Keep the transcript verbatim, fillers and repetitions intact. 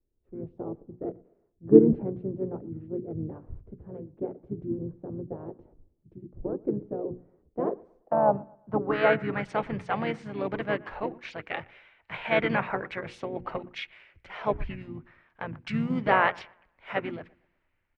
for yourself is that good intentions are not usually enough to kind of get to doing some of that deep work. And so that's um, the way I view myself in some ways as a little bit of a coach, like a, a head and a heart or a soul coach to help you um, do that heavy lift.